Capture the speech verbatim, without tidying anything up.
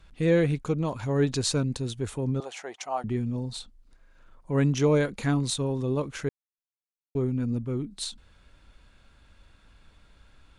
Here he could not hurry dissenters before military tribunals, or enjoy at council the luxury of a wound in the boots.